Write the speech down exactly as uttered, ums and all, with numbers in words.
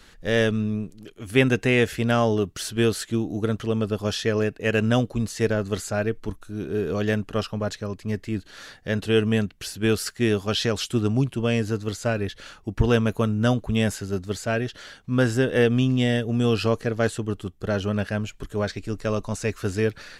Um, vendo até a final, percebeu-se que o, o grande problema da Rochelle era não conhecer a adversária, porque uh, olhando para os combates que ela tinha tido anteriormente, percebeu-se que a Rochelle estuda muito bem as adversárias. O problema é quando não conhece as adversárias, mas a, a minha, o meu joker vai sobretudo para a Joana Ramos, porque eu acho que aquilo que ela consegue fazer